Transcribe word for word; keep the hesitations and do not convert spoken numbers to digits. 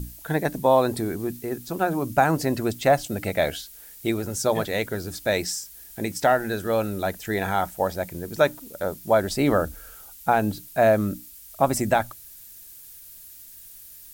kind of get the ball into it. Would, it sometimes it would bounce into his chest from the kick out. He was in so yeah. much acres of space, and he'd started his run like three and a half, four seconds. It was like a wide receiver, and um, obviously that